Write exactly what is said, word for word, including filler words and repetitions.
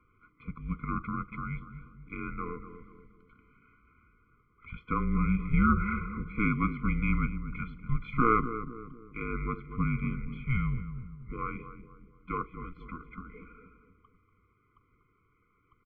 take a look at our directory, and uh, just download it here. Okay, let's rename it just Bootstrap, and let's put it into my documents directory.